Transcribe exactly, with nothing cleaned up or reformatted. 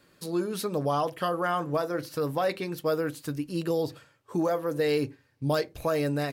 lose in the wild card round, whether it's to the Vikings, whether it's to the Eagles, whoever they might play in that